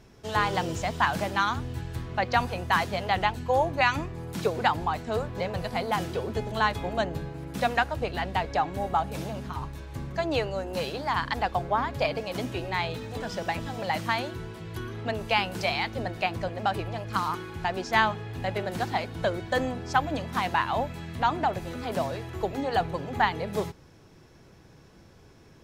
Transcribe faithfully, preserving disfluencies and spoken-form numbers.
Tương lai là mình sẽ tạo ra nó. Và trong hiện tại thì anh Đào đang cố gắng chủ động mọi thứ để mình có thể làm chủ từ tương lai của mình. Trong đó có việc là anh Đào chọn mua bảo hiểm nhân thọ. Có nhiều người nghĩ là anh Đào còn quá trẻ để nghĩ đến chuyện này, nhưng thật sự bản thân mình lại thấy mình càng trẻ thì mình càng cần đến bảo hiểm nhân thọ. Tại vì sao? Tại vì mình có thể tự tin sống với những hoài bão, đón đầu được những thay đổi cũng như là vững vàng để vượt